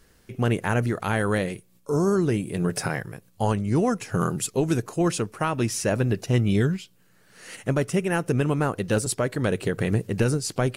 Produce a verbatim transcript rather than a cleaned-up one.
Take money out of your I R A early in retirement on your terms over the course of probably seven to ten years. And by taking out the minimum amount, it doesn't spike your Medicare payment. It doesn't spike